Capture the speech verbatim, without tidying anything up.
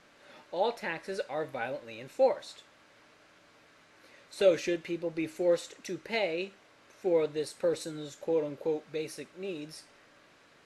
All taxes are violently enforced. So should people be forced to pay for this person's quote-unquote basic needs,